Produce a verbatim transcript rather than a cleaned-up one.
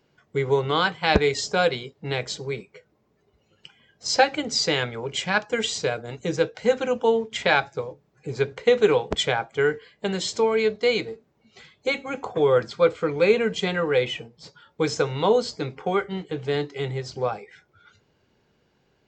We will not have a study next week. Second Samuel chapter seven is a pivotal chapter, is a pivotal chapter in the story of David. It records what for later generations was the most important event in his life.